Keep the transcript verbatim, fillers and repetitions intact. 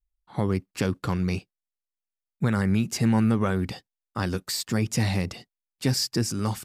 horrid joke on me. When I meet him on the road, I look straight ahead, just as Loft